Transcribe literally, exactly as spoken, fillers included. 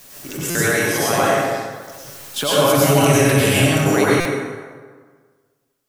Very quiet. So if you want to get into camp,